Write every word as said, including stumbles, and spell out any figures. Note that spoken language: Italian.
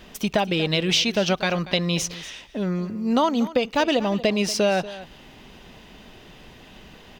vestita bene, è riuscita a giocare un tennis um, non impeccabile, ma un tennis uh,